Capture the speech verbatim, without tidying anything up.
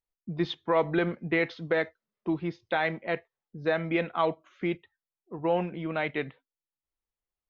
This problem dates back to his time at Zambian outfit Roan United.